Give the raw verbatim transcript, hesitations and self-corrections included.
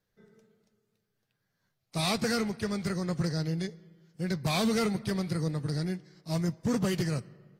తాతగారు ముఖ్యమంత్రిగా ఉన్నప్పుడు కానివ్వండి, లేదంటే బాబు గారు ముఖ్యమంత్రిగా ఉన్నప్పుడు కానివ్వండి, ఆమె ఎప్పుడు బయటికి రాదు.